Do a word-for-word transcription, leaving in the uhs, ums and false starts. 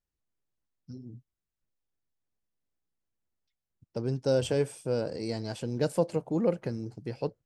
مم. طب انت شايف، آه، يعني عشان جت فترة كولر كان بيحط